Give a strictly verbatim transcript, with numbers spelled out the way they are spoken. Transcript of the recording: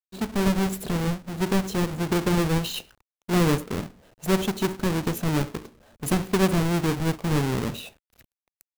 Po lewej stronie widać, jak wybiega Łoś na jezdnię. Z naprzeciwka jedzie samochód. Za chwilę za nim biegnie kolejny Łoś.